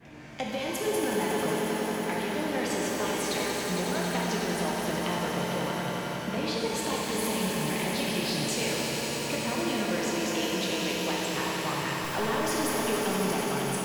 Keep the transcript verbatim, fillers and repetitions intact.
Advancements in the medical are giving nurses faster, more effective results than ever before. They should expect the same from their education too. Capella University's game-changing FlexPath format allows you to set your own deadlines